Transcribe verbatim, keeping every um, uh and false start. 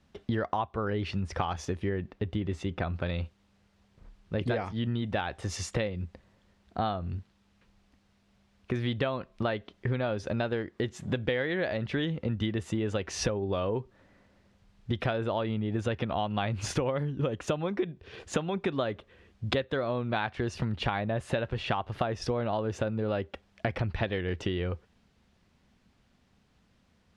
your operations costs if you're a D two C company. Like that's, yeah. you need that to sustain. Um, because if you don't, like, who knows? Another, it's the barrier to entry in D two C is like so low because all you need is like an online store. Like someone could, someone could like get their own mattress from China, set up a Shopify store, and all of a sudden they're like a competitor to you.